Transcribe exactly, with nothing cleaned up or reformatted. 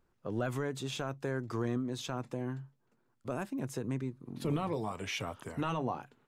Leverage is shot there. Grimm is shot there. But I think that's it. Maybe. So not a lot is shot there. Not a lot.